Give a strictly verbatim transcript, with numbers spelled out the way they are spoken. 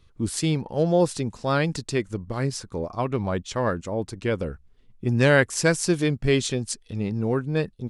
who seem almost inclined to take the bicycle out of my charge altogether. In their excessive impatience and inordinate